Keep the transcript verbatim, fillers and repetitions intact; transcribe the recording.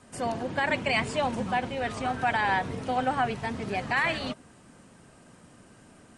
Son buscar recreación, buscar diversión para todos los habitantes de acá y